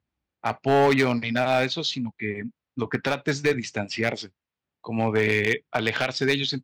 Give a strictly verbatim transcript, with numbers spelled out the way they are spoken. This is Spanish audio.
apoyo ni nada de eso, sino que lo que trata es de distanciarse, como de alejarse de ellos.